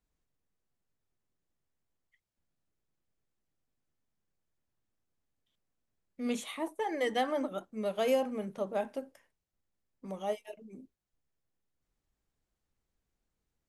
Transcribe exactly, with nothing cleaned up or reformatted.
مش حاسة ان ده من غ- مغير من طبيعتك؟ مغير.